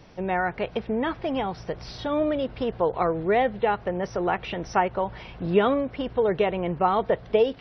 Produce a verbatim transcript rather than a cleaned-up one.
America, if nothing else, that so many people are revved up in this election cycle, young people are getting involved, that they